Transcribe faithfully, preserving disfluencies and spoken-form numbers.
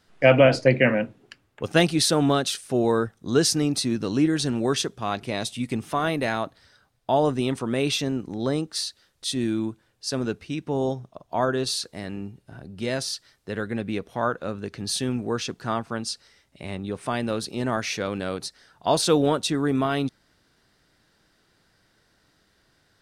God bless. Take care, man. Well, thank you so much for listening to the Leaders in Worship podcast. You can find out all of the information, links to some of the people, artists, and uh, guests that are going to be a part of the Consumed Worship Conference, and you'll find those in our show notes. Also want to remind